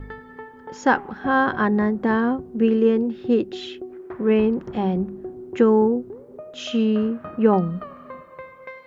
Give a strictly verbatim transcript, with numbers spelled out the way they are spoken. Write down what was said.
Subha Anandan, William H. Reid, and Zhou Qiyong.